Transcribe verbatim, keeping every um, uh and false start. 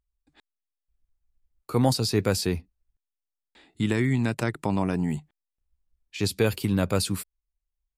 Comment ça s'est passé? Il a eu une attaque pendant la nuit. J'espère qu'il n'a pas souffert.